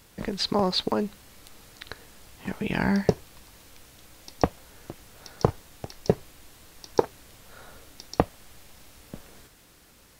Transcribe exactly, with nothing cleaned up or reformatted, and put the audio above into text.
Second smallest one. Here we are.